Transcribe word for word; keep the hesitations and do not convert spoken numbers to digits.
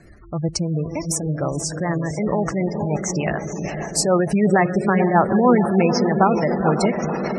of attending Epsom Girls Grammar in Auckland next year. So if you'd like to find out more information about that project,